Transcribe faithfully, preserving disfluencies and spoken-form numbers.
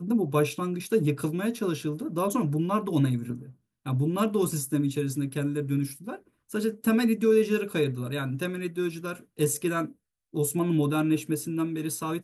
bu başlangıçta yıkılmaya çalışıldı. Daha sonra bunlar da ona evrildi. Yani bunlar da o sistem içerisinde kendileri dönüştüler. Sadece temel ideolojileri kayırdılar. Yani temel ideolojiler eskiden Osmanlı modernleşmesinden beri sabit